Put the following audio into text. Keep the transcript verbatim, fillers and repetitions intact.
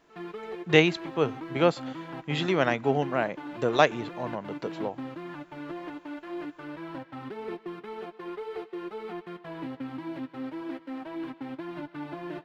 There is people, because usually when I go home, right, the light is on on the third floor.